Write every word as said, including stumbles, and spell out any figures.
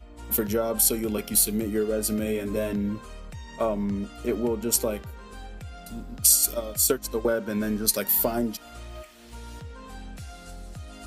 for jobs. So you like you submit your resume, and then um, it will just like uh, search the web and then just like find